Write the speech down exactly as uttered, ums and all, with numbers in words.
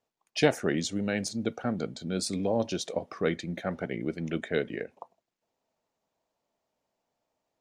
Jefferies remains independent and is the largest operating company within Leucadia.